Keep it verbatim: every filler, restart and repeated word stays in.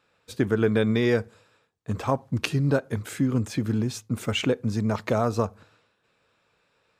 Festival in der Nähe, enthaupten Kinder, entführen Zivilisten, verschleppen sie nach Gaza.